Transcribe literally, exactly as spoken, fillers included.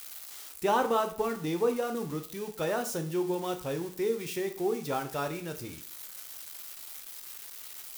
ત્યારબાદ પણ દેવૈયાનું મૃત્યુ કયા સંજોગોમાં થયું તે વિશે કોઈ જાણકારી નથી.